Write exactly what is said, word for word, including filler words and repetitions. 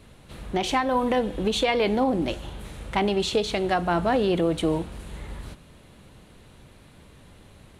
నషాలో ఉండే విషయాలు ఎన్నో ఉన్నాయి, కానీ విశేషంగా బాబా ఈరోజు